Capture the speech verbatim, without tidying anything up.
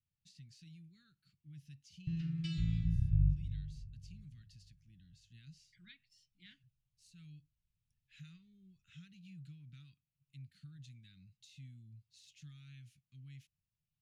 Interesting. So you work with a team of leaders, a team of artistic leaders, yes? Correct. Yeah. So how how do you go about encouraging them to strive away from